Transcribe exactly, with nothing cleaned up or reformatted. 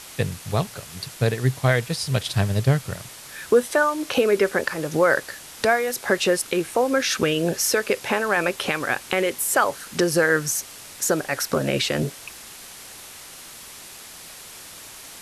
been welcomed, but it required just as much time in the darkroom. With film came a different kind of work. Darius purchased a Fulmer Schwing circuit panoramic camera, and itself deserves some explanation.